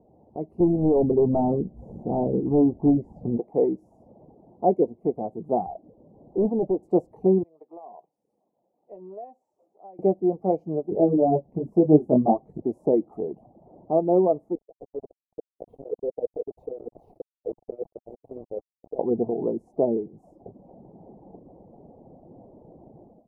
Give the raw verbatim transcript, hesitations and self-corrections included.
I clean the ombly mouths, I remove grease from the case. I get a kick out of that, even if it's just cleaning the glass. Unless I get the impression that the owner considers the muck to be sacred. Oh, no one freaks out got rid of all those stains.